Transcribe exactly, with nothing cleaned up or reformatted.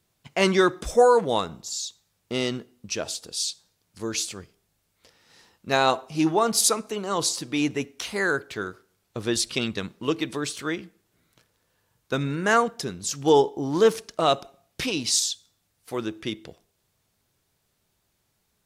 and your poor ones in justice. Verse three. Now, he wants something else to be the character of his kingdom. Look at verse three. The mountains will lift up peace for the people.